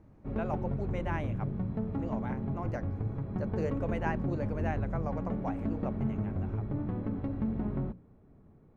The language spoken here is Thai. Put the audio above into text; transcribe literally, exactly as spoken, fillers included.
แล้วเราก็พูดไม่ได้ครับนึกออกไหมนอกจากจะเตือนก็ไม่ได้พูดอะไรก็ไม่ได้แล้วก็เราก็ต้องปล่อยให้ลูกเราเป็นอย่างนั้นนะครับ